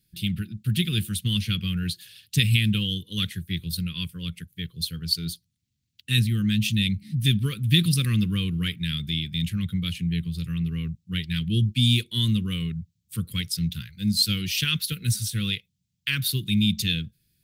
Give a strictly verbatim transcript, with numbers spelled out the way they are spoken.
team, particularly for small shop owners, to handle electric vehicles and to offer electric vehicle services. As you were mentioning, the vehicles that are on the road right now, the, the internal combustion vehicles that are on the road right now will be on the road for quite some time. And so shops don't necessarily absolutely need to